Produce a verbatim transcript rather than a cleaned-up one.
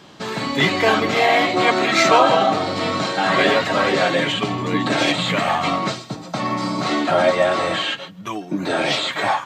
Ты ко мне не пришел, а я твоя лишь дурочка, твоя лишь дурочка.